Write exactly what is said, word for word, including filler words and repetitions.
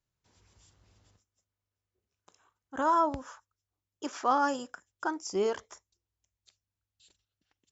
рауф и фаик концерт